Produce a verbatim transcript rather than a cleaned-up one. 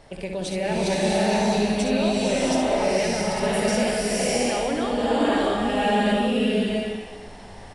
El que consideramos aquí muy chulo, pues apoyando nuestro C S, un a uno para dos mil